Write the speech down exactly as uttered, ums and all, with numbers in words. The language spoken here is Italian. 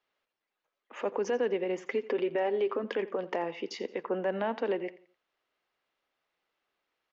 Fu accusato di avere scritto libelli contro il pontefice e condannato alle decapitazioni.